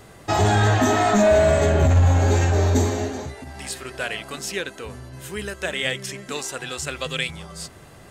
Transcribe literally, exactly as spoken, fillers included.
Disfrutar el concierto fue la tarea exitosa de los salvadoreños.